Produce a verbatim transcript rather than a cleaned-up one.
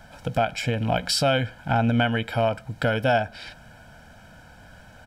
the battery in like so, and the memory card will go there.